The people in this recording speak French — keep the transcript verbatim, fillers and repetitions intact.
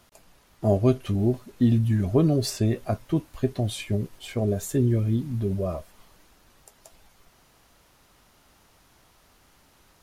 En retour, il dut renoncer à toute prétention sur la seigneurie de Wavre.